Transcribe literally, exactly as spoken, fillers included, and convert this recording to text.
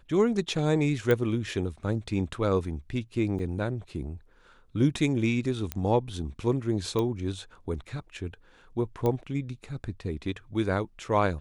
During the Chinese Revolution of nineteen twelve in Peking and Nanking, looting leaders of mobs and plundering soldiers, when captured, were promptly decapitated without trial.